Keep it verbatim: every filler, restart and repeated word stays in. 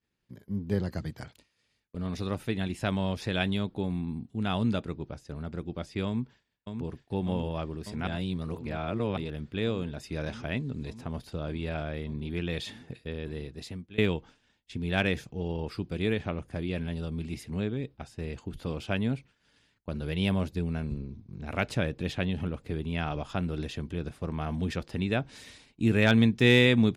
de la capital. Bueno, nosotros finalizamos el año con una honda preocupación, una preocupación por cómo evoluciona la inmunología y el empleo en la ciudad de Jaén, donde estamos todavía en niveles eh, de desempleo similares o superiores a los que había en el año dos mil diecinueve, hace justo dos años, cuando veníamos de una, una racha de tres años en los que venía bajando el desempleo de forma muy sostenida y realmente muy